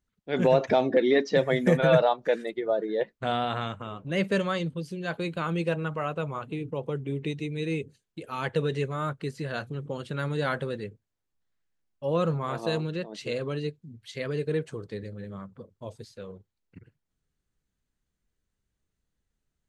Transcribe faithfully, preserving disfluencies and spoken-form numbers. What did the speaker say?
मैं बहुत काम कर लिया, छह महीनों में आराम करने की बारी है। हाँ हाँ हाँ, नहीं फिर वहाँ इन्फोसिस में जाकर काम ही करना पड़ा था। वहाँ की भी प्रॉपर ड्यूटी थी मेरी कि आठ बजे वहाँ किसी हालत में पहुंचना है मुझे, आठ बजे। और वहां से हाँ मुझे समझ गया। छह बजे छह बजे करीब छोड़ते थे मुझे वहां पर ऑफिस से वो।